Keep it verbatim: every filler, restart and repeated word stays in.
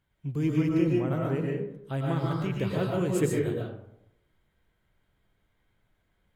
ᱵᱟᱹᱭ ᱵᱟᱹᱭᱛᱮ ᱢᱟᱲᱟᱝ ᱨᱮ ᱟᱭᱢᱟ ᱦᱟᱹᱛᱤ ᱰᱟᱦᱟᱨ ᱠᱚ ᱮᱥᱮᱫ ᱮᱫᱟ ᱾